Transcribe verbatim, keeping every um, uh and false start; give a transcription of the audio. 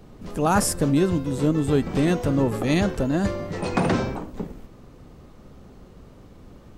clássica mesmo, dos anos oitenta, noventa, né?